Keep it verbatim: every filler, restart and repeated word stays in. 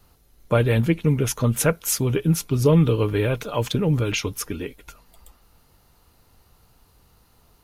Bei der Entwicklung des Konzepts wurde insbesondere Wert auf den Umweltschutz gelegt.